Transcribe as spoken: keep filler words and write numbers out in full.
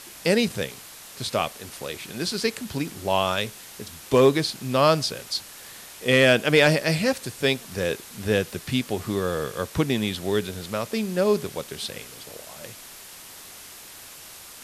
anything to stop inflation. This is a complete lie. It's bogus nonsense. And I mean, I, I have to think that, that the people who are, are putting these words in his mouth, they know that what they're saying is a lie.